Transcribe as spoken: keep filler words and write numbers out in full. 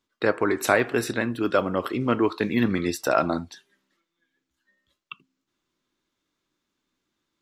Der Polizeipräsident wird aber noch immer durch den Innenminister ernannt.